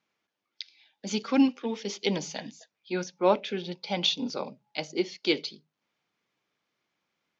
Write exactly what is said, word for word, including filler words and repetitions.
As he couldn't prove his innocence, he was brought to the detention zone, as if guilty.